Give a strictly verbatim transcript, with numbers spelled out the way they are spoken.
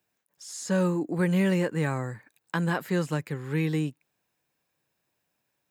So we're nearly at the hour, and that feels like a really